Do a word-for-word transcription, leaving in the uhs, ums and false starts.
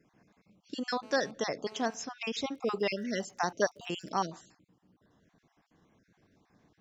He noted that the transformation program has started paying off.